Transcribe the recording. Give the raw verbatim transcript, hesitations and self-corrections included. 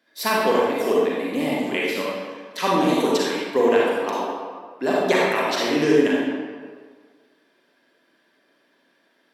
สร้างโปรดักต์ให้คนในแง่ของเอชเนาะทำให้คนใช้โปรดักต์ของเราแล้วอยากเอาใช้เรื่อยๆนะ